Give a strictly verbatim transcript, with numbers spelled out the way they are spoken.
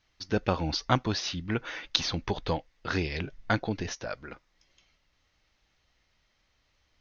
d'apparence impossible qui sont pourtant réelles, incontestables.